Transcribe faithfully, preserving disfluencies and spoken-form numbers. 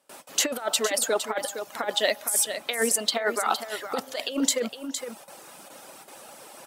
two of our terrestrial, two of our terrestrial projects, projects, Ares and Terragraph, with the aim to, aim to